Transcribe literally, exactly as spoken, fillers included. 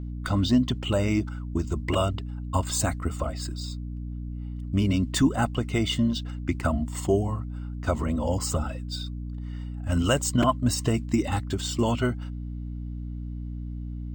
comes into play with the blood of sacrifices, meaning two applications become four, covering all sides. And let's not mistake the act of slaughter